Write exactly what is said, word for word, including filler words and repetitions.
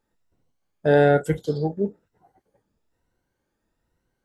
آه فيكتور هوجو.